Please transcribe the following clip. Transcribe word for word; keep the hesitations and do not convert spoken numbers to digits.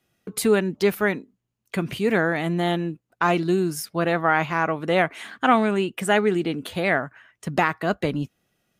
to a different computer and then I lose whatever I had over there. I don't really, because I really didn't care to back up anything.